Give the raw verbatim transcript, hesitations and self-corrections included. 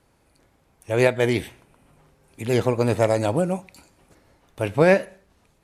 le voy a pedir. Y le dijo el conde Cerdaña, bueno, pues fue